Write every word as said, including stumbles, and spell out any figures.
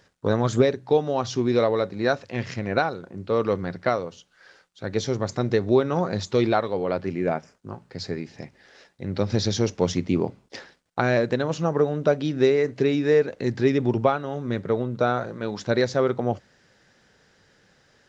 podemos ver cómo ha subido la volatilidad en general en todos los mercados. O sea que eso es bastante bueno, estoy largo volatilidad, ¿no? Que se dice. Entonces eso es positivo. Eh, tenemos una pregunta aquí de Trader, eh, Trader Urbano, me pregunta, me gustaría saber cómo